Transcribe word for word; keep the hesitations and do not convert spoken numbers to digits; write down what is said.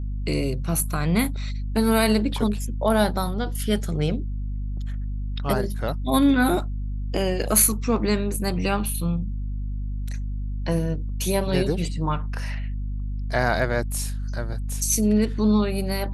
e, pastane. Ben orayla bir Çok iyi. konuşup oradan da fiyat alayım. E, Harika. Sonra e, asıl problemimiz ne biliyor musun? E, piyanoyu Nedir? taşımak. Ee, evet. Evet. Şimdi bunu yine